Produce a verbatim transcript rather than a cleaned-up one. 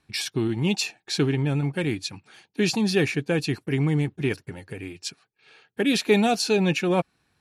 нить к современным корейцам, то есть нельзя считать их прямыми предками корейцев. Корейская нация начала